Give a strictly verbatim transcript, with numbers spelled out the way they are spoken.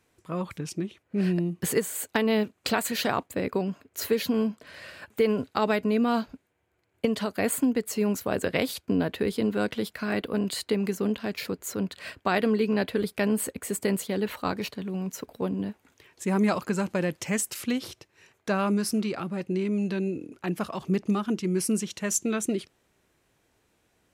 braucht es, nicht? Mhm. Es ist eine klassische Abwägung zwischen den Arbeitnehmerinteressen bzw. Rechten natürlich in Wirklichkeit und dem Gesundheitsschutz. Und beidem liegen natürlich ganz existenzielle Fragestellungen zugrunde. Sie haben ja auch gesagt, bei der Testpflicht, da müssen die Arbeitnehmenden einfach auch mitmachen. Die müssen sich testen lassen. Ich